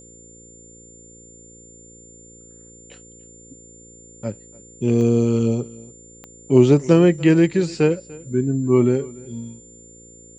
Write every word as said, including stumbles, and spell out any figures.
Yani, eee, özetlemek gerekirse benim böyle